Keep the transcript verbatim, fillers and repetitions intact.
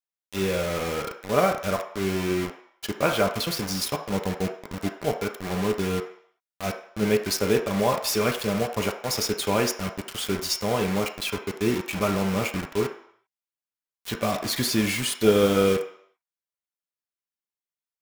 Et euh, voilà, alors que, je sais pas, j'ai l'impression que c'est des histoires qu'on entend beaucoup en fait, ou en mode euh, ah, le mec le savait, pas moi. C'est vrai que finalement, quand j'y repense à cette soirée, c'était un peu tous euh, distants et moi j'étais sur le côté, et puis bah, le lendemain, je l'ai eu le pôle. Je sais pas, est-ce que c'est juste. euh,